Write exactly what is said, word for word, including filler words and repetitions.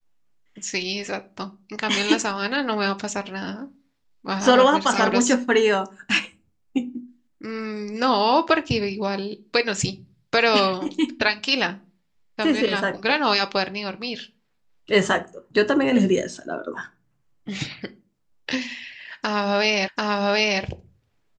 Sí, exacto. En cambio, en la sabana no me va a pasar nada. Vas a Solo vas a dormir pasar mucho sabroso. frío. Mm, no, porque igual, bueno, sí, pero tranquila. En Sí, cambio, sí, en la jungla exacto. no voy a poder ni dormir. Exacto. Yo también elegiría esa, la verdad. A ver, a ver.